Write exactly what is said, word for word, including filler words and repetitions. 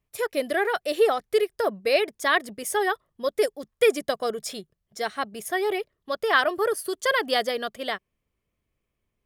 ସ୍ୱାସ୍ଥ୍ୟ କେନ୍ଦ୍ରର ଏହି ଅତିରିକ୍ତ ବେଡ୍ ଚାର୍ଜ ବିଷୟ ମୋତେ ଉତ୍ତେଜିତ କରୁଛି, ଯାହା ବିଷୟରେ ମୋତେ ଆରମ୍ଭରୁ ସୂଚନା ଦିଆଯାଇନଥିଲା।